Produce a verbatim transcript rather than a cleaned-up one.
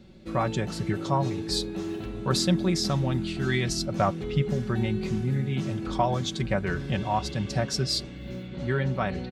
projects of your colleagues, or simply someone curious about the people bringing community and college together in Austin, Texas, you're invited.